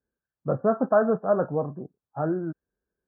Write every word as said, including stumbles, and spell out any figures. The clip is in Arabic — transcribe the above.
بس أنا كنت عايز أسألك برضه، هل